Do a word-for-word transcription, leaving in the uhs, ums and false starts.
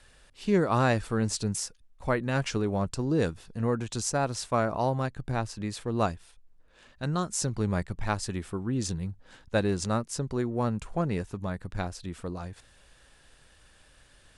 Here I, for instance, quite naturally want to live in order to satisfy all my capacities for life, and not simply my capacity for reasoning, that is, not simply one-twentieth of my capacity for life.